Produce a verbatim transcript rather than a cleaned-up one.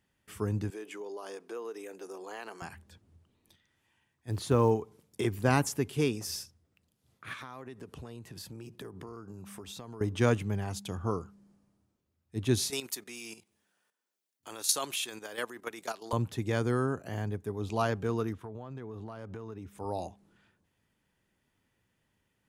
for individual liability under the Lanham Act. And so if that's the case, how did the plaintiffs meet their burden for summary judgment as to her? It just seemed to be an assumption that everybody got lumped together, and if there was liability for one, there was liability for all.